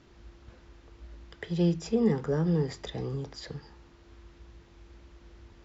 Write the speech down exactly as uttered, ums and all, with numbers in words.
перейти на главную страницу